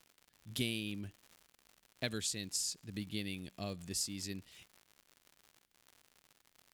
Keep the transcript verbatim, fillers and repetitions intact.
game ever since the beginning of the season.